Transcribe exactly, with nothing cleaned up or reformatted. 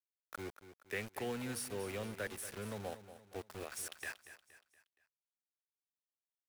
電光ニュースを読んだりするのも僕は好きだ。